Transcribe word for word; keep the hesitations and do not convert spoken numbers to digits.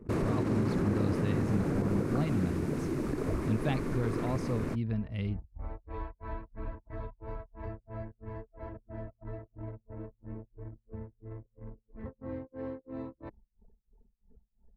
problems from those days in the form of line amendments. In fact, there's also even a